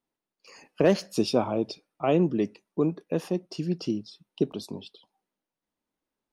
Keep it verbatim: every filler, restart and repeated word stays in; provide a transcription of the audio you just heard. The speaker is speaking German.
Rechtssicherheit, Einblick und Effektivität gibt es nicht.